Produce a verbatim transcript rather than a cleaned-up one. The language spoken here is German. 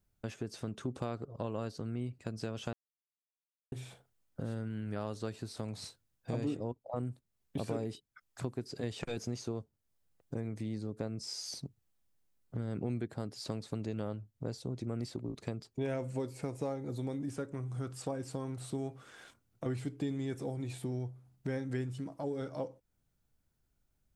Beispiel jetzt von Tupac, All Eyes on Me, kennst du ja wahrscheinlich. Ich, Ähm, ja, solche Songs höre ich aber auch an. ich Aber sag, ich gucke jetzt, ich höre jetzt nicht so irgendwie so ganz ähm, unbekannte Songs von denen an, weißt du, die man nicht so gut kennt. ja, wollte ich gerade sagen, also man, ich sag, man hört zwei Songs so, aber ich würde den mir jetzt auch nicht so, während, während ich im Au, äh, Au,